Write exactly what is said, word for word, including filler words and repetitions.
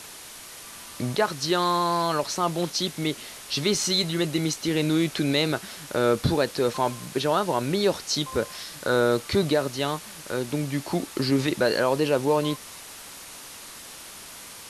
Gardien, alors c'est un bon type, mais je vais essayer de lui mettre des Mystérienouilles tout de même euh, pour être, enfin j'aimerais avoir un meilleur type euh, que gardien, euh, donc du coup je vais, bah, alors déjà voir